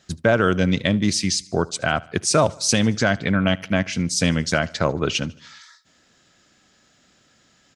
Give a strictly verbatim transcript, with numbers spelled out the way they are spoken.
is better than the N B C Sports app itself. Same exact internet connection, same exact television.